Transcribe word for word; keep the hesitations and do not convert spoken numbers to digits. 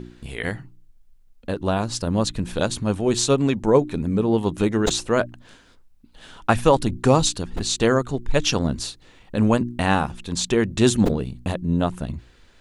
Here? At last, I must confess, my voice suddenly broke in the middle of a vigorous threat. I felt a gust of hysterical petulance and went aft and stared dismally at nothing.